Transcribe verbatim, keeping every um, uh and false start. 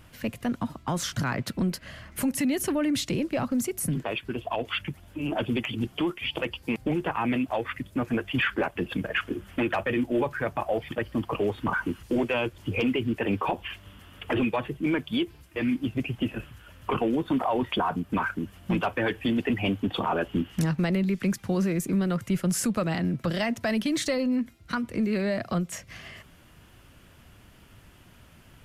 Effekt dann auch ausstrahlt und funktioniert sowohl im Stehen wie auch im Sitzen. Zum Beispiel das Aufstützen, also wirklich mit durchgestreckten Unterarmen aufstützen auf einer Tischplatte zum Beispiel und dabei den Oberkörper aufrecht und groß machen. Oder die Hände hinter den Kopf. Also um was es immer geht, ist wirklich dieses groß und ausladend machen und dabei halt viel mit den Händen zu arbeiten. Ja, meine Lieblingspose ist immer noch die von Superman. Breitbeinig hinstellen, Hand in die Höhe und